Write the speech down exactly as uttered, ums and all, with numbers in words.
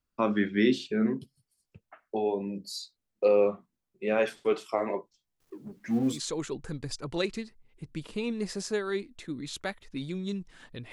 ein paar Wehwehchen. Und äh, ja, ich wollte fragen, ob du... Social tempest ablated, it became necessary to respect the union and